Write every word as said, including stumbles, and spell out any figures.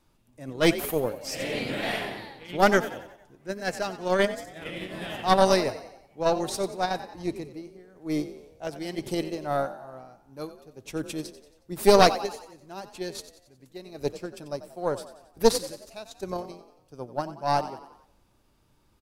in Lake Forest. Amen. It's wonderful. Doesn't that sound glorious? Amen. Hallelujah. Well, we're so glad that you could be here. We, as we indicated in our, our uh, note to the churches, we feel like this is not just the beginning of the church in Lake Forest, but this is a testimony to the one body of